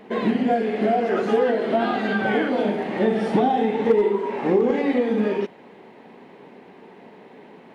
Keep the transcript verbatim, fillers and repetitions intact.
Peanut Cutter Syrup Mountain England and Spotty Creek leading the